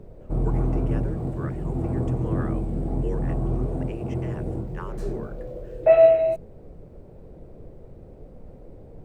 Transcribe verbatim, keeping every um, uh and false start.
working together for a healthier tomorrow. More at bloom h f dot org.